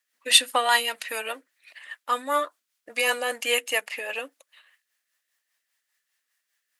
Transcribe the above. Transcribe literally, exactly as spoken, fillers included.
Koşu falan yapıyorum. Ama bir yandan diyet yapıyorum.